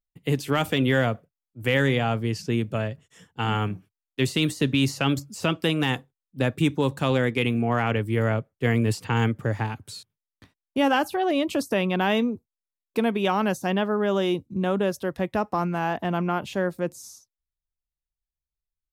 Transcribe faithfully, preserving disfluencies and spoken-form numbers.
it's rough in Europe, very obviously, but um, there seems to be some something that, that people of color are getting more out of Europe during this time, perhaps. Yeah, that's really interesting. And I'm going to be honest, I never really noticed or picked up on that. And I'm not sure if it's